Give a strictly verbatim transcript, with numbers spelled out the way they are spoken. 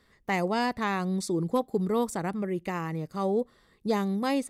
แต่ว่าทางศูนย์ควบคุมโรคสหรัฐอเมริกาเนี่ยเขายังไม่